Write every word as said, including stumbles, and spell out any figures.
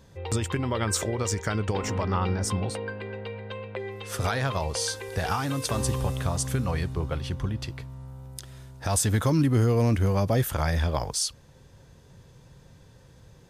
Also ich bin immer ganz froh, dass ich keine deutschen Bananen essen muss. Frei heraus, der R einundzwanzig Podcast für neue bürgerliche Politik. Herzlich willkommen, liebe Hörerinnen und Hörer, bei Frei heraus.